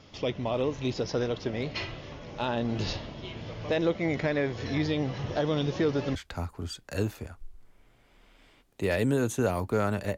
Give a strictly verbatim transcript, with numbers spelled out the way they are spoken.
like models, at least that's how they look to me. And then looking at kind of using everyone in the field at them. Thakurus adfærd. Det er imidlertid afgørende, at